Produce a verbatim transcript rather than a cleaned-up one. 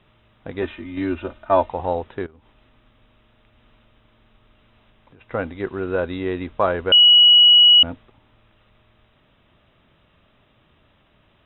I guess you use alcohol too. Just trying to get rid of that E eighty-five element.